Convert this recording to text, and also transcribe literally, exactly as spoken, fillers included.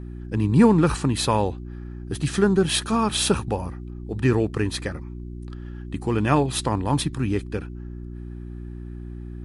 In die neonlig van die saal is die vlinder skaars sigbaar op die rolprentskerm. Die kolonel staan langs die projektor